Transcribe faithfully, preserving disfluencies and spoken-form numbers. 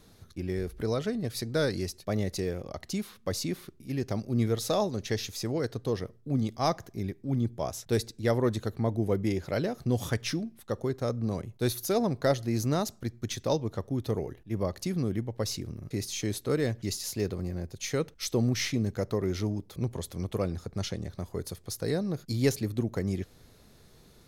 или в приложениях всегда есть понятие актив, пассив или там универсал, но чаще всего это тоже униакт или унипасс. То есть я вроде как могу в обеих ролях, но хочу в какой-то одной. То есть в целом каждый из нас предпочитал бы какую-то роль, либо активную, либо пассивную. Есть еще история, есть исследования на этот счет, что мужчины, которые живут, ну просто в натуральных отношениях, находятся в постоянных, и если вдруг они